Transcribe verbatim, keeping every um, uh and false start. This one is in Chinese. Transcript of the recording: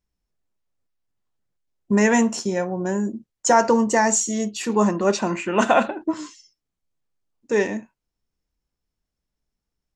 没问题。我们加东加西去过很多城市了。对。